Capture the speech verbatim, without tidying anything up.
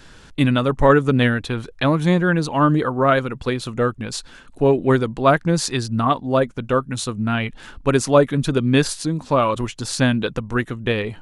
In another part of the narrative, Alexander and his army arrive at a place of darkness, quote, where the blackness is not like the darkness of night, but is like unto the mists and clouds which descend at the break of day.